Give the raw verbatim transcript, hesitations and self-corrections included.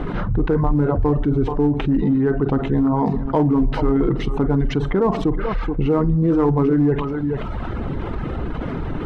Tutaj mamy raporty ze spółki i jakby taki no, ogląd przedstawiany przez kierowców, że oni nie zauważyli jak